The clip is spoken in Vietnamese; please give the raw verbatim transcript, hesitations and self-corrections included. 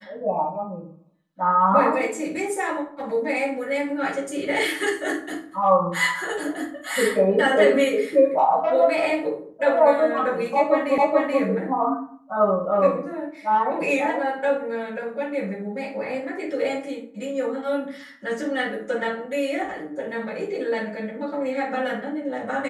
Dạ vâng. Đó. Bởi vậy chị biết sao mà bố mẹ em muốn em gọi cho chị đấy. Ừ. Thì chị, là chị, tại vì chị, bố mẹ em cũng đồng, đồng, đồng ý cái quan điểm, cái quan điểm mà. Ừ, ừ. Đúng rồi. Đấy. Cũng ý là đồng, đồng quan điểm với bố mẹ của em á, thì tụi em thì đi nhiều hơn. Nói chung là tuần nào cũng đi á, tuần nào mà ít thì lần, còn nếu mà không thì hai ba lần á, nên là ba mẹ